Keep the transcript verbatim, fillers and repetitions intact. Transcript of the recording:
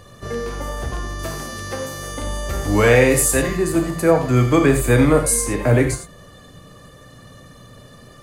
Ouais, salut les auditeurs de Bob F M, c'est Alex